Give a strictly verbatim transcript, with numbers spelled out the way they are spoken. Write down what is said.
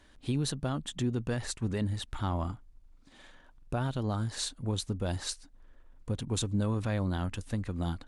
He was about to do the best within his power. Bad, alas, was the best, but it was of no avail now to think of that.